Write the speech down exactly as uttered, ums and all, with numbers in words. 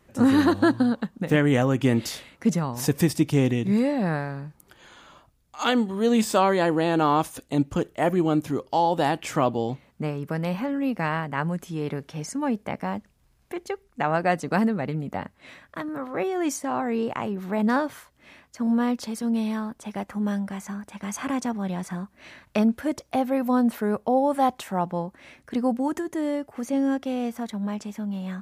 네. Very elegant. 그죠? Sophisticated. Yeah. I'm really sorry I ran off and put everyone through all that trouble. 네, 이번에 헨리가 나무 뒤에 이렇게 숨어 있다가 뾰쭉 나와가지고 하는 말입니다. I'm really sorry I ran off. 정말 죄송해요. 제가 도망가서, 제가 사라져버려서. And put everyone through all that trouble. 그리고 모두들 고생하게 해서 정말 죄송해요.